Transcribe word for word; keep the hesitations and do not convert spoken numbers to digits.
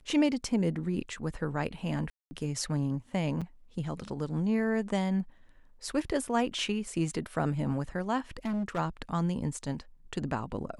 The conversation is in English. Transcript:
She made a timid reach with her right hand for the gay swinging thing. He held it a little nearer, then, swift as light, she seized it from him with her left and dropped on the instant to the bow below.